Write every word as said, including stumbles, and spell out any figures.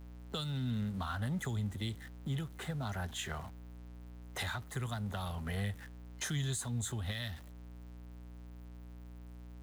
어떤 많은 교인들이 이렇게 말하죠. 대학 들어간 다음에 주일 성수해.